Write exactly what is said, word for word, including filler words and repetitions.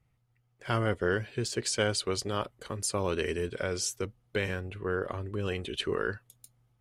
However, his success was not consolidated as the band were unwilling to tour.